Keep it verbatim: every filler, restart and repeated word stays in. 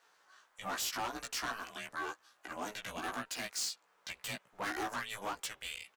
You are strong and determined, Libra, and willing to do whatever it takes to get wherever you want to be.